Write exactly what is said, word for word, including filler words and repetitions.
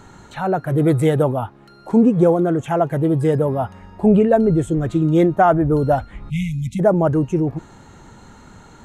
chala kadebe zedoga kungi gewana lu chala kadebe zedoga kungi lammi disunga chi nyen tabe beuda ngida madu chiru